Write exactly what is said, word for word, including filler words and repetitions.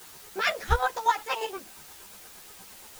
มันคือตัวจริง